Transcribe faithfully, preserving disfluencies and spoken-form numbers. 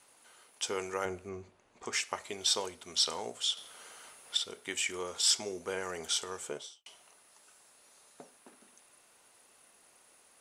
turned round and pushed back inside themselves, so it gives you a small bearing surface.